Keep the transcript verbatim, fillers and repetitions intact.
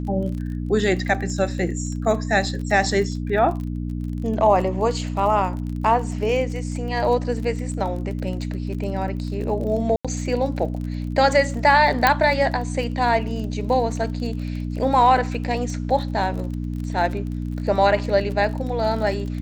com o jeito que a pessoa fez. Qual que você acha? Você acha isso pior? Olha, eu vou te falar, às vezes sim, outras vezes não, depende, porque tem hora que o humor oscila um pouco. Então, às vezes dá, dá pra aceitar ali de boa, só que uma hora fica insuportável, sabe? Porque uma hora aquilo ali vai acumulando, aí